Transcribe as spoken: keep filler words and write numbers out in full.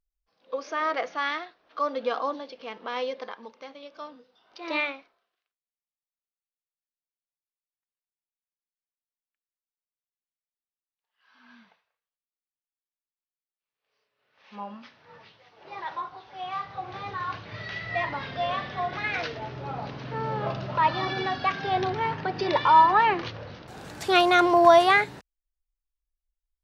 Ủa xa đại xa con được giờ ôn lên cho kèn bài vô ta đặt mục tiêu với con. Cha. Mộng. Cha đã bóc cô kia không nghe nó. Cha bóc kia không á. Bà dân nó chắc kia luôn á, có chi là ó á. Ngày năm muối á.